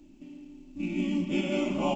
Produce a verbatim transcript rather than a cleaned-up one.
In der